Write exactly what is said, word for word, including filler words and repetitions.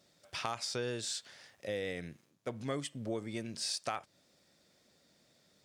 Passes, um, the most worrying stat